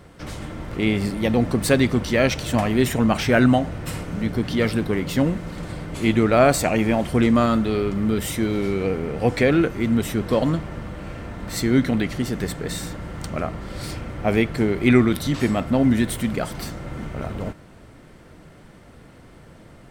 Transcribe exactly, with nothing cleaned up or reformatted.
Et il y a donc comme ça des coquillages qui sont arrivés sur le marché allemand du coquillage de collection. Et de là, c'est arrivé entre les mains de monsieur Rockel et de monsieur Korn. C'est eux qui ont décrit cette espèce. Voilà. Avec, euh, et l'holotype est maintenant au musée de Stuttgart. Voilà, donc.